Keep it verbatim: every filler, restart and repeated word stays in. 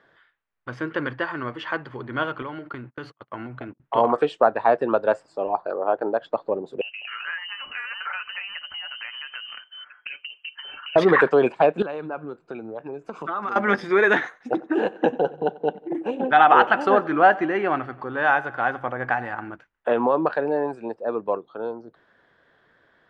بس أنت مرتاح إنه ما فيش حد فوق دماغك اللي هو ممكن تسقط أو ممكن هو تُقع. ما فيش بعد حياة المدرسة الصراحة، يعني ما عندكش ضغط ولا مسؤولية. قبل ما تتولد، حياة الأيام قبل ما تتولد، إحنا لسه في آه، ما قبل ما تتولد ده أنا هابعت لك صور دلوقتي ليّا وأنا في الكلية، عايزك عايز أفرجك عليها عامةً. المهم خلينا ننزل نتقابل برضه، خلينا ننزل